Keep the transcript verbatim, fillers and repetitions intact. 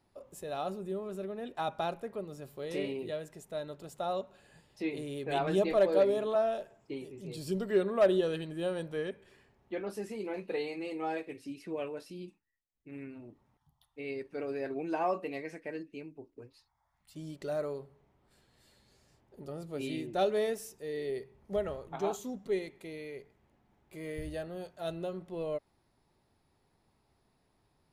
Se daba su tiempo para estar con él. Aparte, cuando se fue, sí. ya ves que está en otro estado. Sí, y venía para acá a verla. Sí, sí, sí. Yo siento que yo no lo haría, definitivamente. ¿eh? Yo no sé si no entrene, no haga ejercicio o algo así. Mm, eh, pero de algún lado tenía que sacar el tiempo, pues. Sí, claro. Entonces, pues sí, Y. tal vez. eh, bueno, yo Ajá. supe que, que ya no andan por